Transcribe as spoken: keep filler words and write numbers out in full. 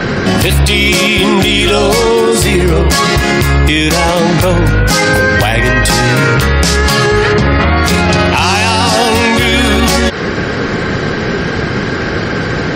Fifteen below zero, get out road the wagon to